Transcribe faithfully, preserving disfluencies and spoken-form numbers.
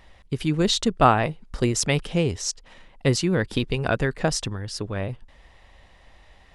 If you wish to buy, please make haste, as you are keeping other customers away.